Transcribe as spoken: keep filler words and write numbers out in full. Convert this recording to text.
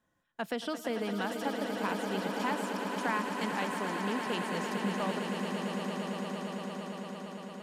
Officials say they must have the capacity to test, track, and isolate new cases to control the